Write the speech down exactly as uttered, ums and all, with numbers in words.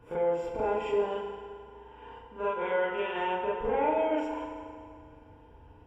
First Passion, the Virgin and the Prayers.